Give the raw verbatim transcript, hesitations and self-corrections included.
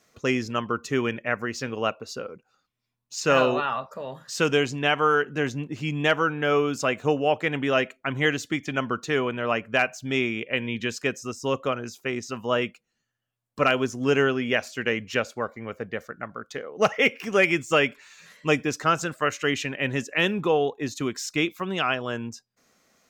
plays number two in every single episode. So, oh, wow, cool. So there's never, there's, he never knows, like, he'll walk in and be like, I'm here to speak to number two. And they're like, that's me. And he just gets this look on his face of like, but I was literally yesterday just working with a different number two. Like, like it's like, like this constant frustration. And his end goal is to escape from the island